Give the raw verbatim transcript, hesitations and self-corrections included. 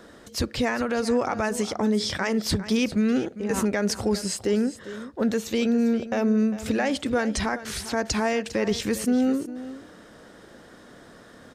zu kehren oder so, aber sich auch nicht reinzugeben, ja. ist ein ganz großes Ding. Und deswegen ähm, vielleicht über einen Tag verteilt werde ich wissen,